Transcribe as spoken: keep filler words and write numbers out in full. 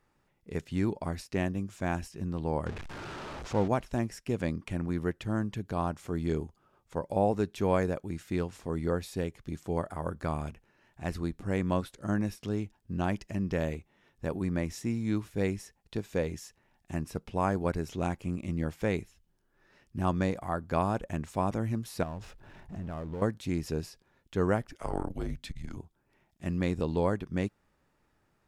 if you are standing fast in the Lord. For what thanksgiving can we return to God for you, for all the joy that we feel for your sake before our God, as we pray most earnestly night and day, that we may see you face to face and supply what is lacking in your faith. Now may our God and Father himself and our Lord Jesus direct our way to you, and may the Lord make